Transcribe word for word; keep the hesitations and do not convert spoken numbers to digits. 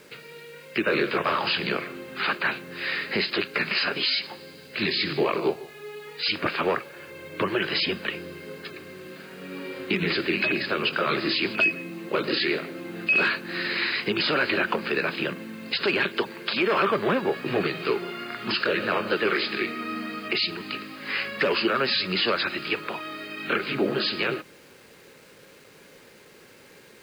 Pídale el trabajo, señor. Fatal. Estoy cansadísimo. ¿Le sirvo algo? Sí, por favor. Pónmelo de siempre. Y en el satelital están los canales de siempre. ¿Cuál desea? Ah, emisoras de la Confederación. Estoy harto. Quiero algo nuevo. Un momento. Buscaré en la banda terrestre. Es inútil. Clausuraron esas emisoras hace tiempo. Recibo una señal